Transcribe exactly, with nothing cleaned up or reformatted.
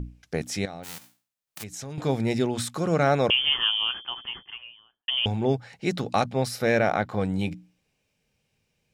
Špeciálne. Keď slnko v nedeľu skoro ráno hmlu, je tu atmosféra ako nikdy.